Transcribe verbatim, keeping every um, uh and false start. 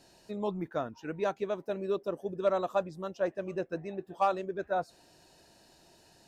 ללמוד מכאן, שרבי עקיבא ותלמידו טרחו בדבר הלכה בזמן שהייתה מידת הדין מתוחה עליהם בבית האסורים.